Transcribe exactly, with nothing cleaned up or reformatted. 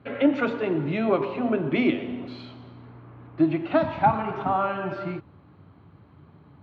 Interesting view of human beings. Did you catch how many times he